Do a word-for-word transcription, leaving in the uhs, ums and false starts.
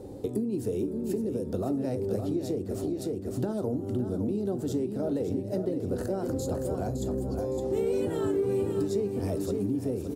In Unive vinden we het belangrijk dat je hier zeker voelt. Daarom doen we meer dan verzekeren alleen en denken we graag een stap vooruit. De zekerheid van Unive.